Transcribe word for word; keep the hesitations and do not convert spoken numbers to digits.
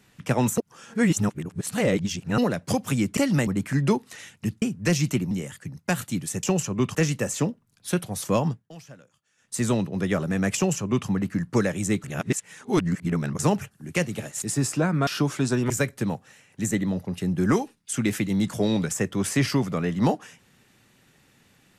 quarante-cinq. La propriété telle molécule d'eau de T d'agiter les lumières qu'une partie de cette action sur d'autres agitations se transforme en chaleur. Ces ondes ont d'ailleurs la même action sur d'autres molécules polarisées que les graisses, au du par exemple, le cas des graisses. Et c'est cela qui chauffe les aliments. Exactement. Les aliments contiennent de l'eau. Sous l'effet des micro-ondes, cette eau s'échauffe dans l'aliment